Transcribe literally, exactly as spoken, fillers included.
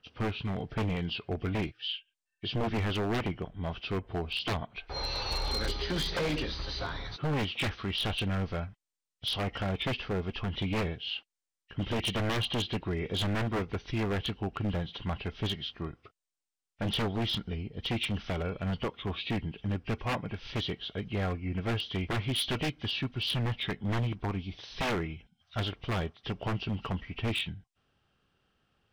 personal opinions or beliefs. This movie has already gotten off to a poor start. So there's two stages to science. Who is Jeffrey Satanova? A psychiatrist for over twenty years. Completed a master's degree as a member of the Theoretical Condensed Matter Physics Group. Until recently, a teaching fellow and a doctoral student in the Department of Physics at Yale University, where he studied the supersymmetric many-body theory as applied to quantum computation.